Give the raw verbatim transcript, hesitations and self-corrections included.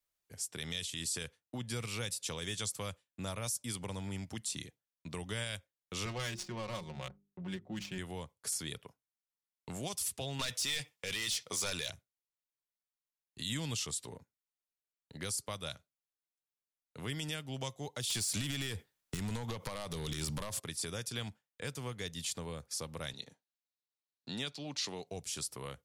стремящаяся удержать человечество на раз избранном им пути. Другая – живая сила разума, влекущая его к свету. Вот в полноте речь Золя. Юношеству. Господа, вы меня глубоко осчастливили и много порадовали, избрав председателем этого годичного собрания. Нет лучшего общества,